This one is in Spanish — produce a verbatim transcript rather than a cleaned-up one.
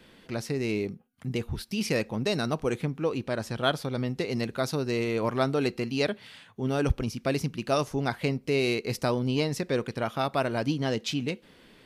clase de, de justicia, de condena, ¿no? Por ejemplo, y para cerrar solamente, en el caso de Orlando Letelier, uno de los principales implicados fue un agente estadounidense, pero que trabajaba para la D I N A de Chile,